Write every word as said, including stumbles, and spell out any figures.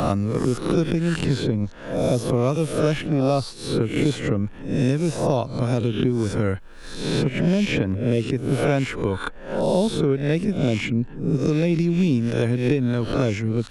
and with clipping and kissing. As for other fleshly lusts, Sir Tristram never thought nor had to do with her. Such mention maketh the French book. Also it maketh mention that the Lady weened there had been no pleasure but